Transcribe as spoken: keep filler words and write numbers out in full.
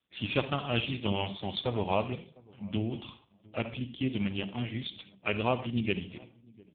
Si certains agissent dans un sens favorable, d'autres, appliqués de manière injuste, aggravent l'inégalité.